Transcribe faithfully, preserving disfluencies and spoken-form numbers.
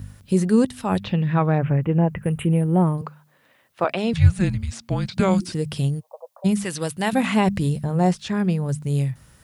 His good fortune, however, did not continue long, for Adrian's enemies pointed out to the king that the princess was never happy unless Charming was near.